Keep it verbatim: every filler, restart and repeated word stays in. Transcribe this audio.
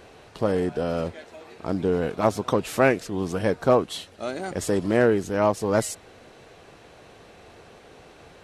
played uh, under also Coach Franks, who was the head coach oh, yeah. at Saint Mary's. They also that's